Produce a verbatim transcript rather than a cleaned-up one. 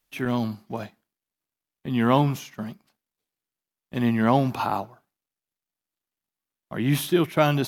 your own way, in your own strength, and in your own power? Are you still trying to